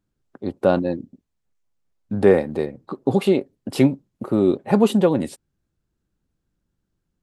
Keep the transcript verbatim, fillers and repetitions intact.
일단은 네 네. 그 혹시 지금 그 해 보신 적은 있으